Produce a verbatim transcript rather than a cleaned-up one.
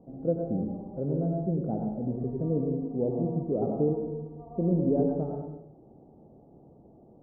Resi Renungan Singkat edisi Senin dua puluh tujuh April, Senin Biasa